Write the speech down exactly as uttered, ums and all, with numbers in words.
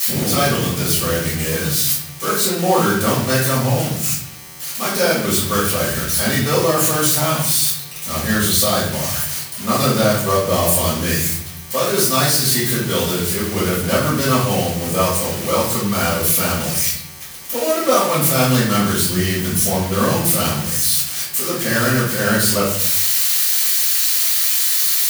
The title of this writing is Bricks and Mortar Don't Make a Home. My dad was a bricklayer, and he built our first house. Now here's a sidebar. None of that rubbed off on me. But as nice as he could build it, it would have never been a home without the welcome mat of family. But what about when family members leave and form their own families? For the parent or parents left